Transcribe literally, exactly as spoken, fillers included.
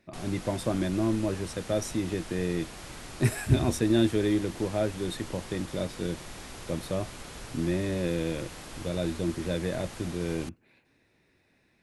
En y pensant maintenant, moi, je ne sais pas si j'étais enseignant, j'aurais eu le courage de supporter une classe euh, comme ça. Mais euh, voilà, donc j'avais hâte de,